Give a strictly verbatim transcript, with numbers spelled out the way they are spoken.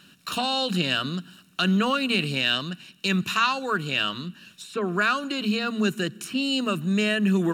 called him, anointed him, empowered him, surrounded him with a team of men who were